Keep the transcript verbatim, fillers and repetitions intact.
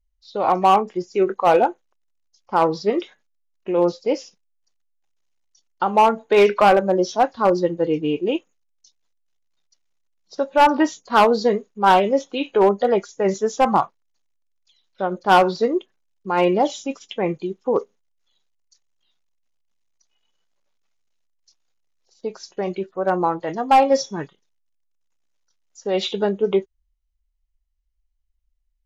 So amount received column one thousand. Close this. Amount paid column ಅಲ್ಲಿ ಸಹ one thousand ಬರೀರಿ ಇಲ್ಲಿ. So from this one thousand minus the total expenses amount. From one thousand minus six hundred twenty-four. six hundred twenty-four amount ಅನ್ನು minus ಮಾಡಿ. So ಎಷ್ಟು ಬಂತು?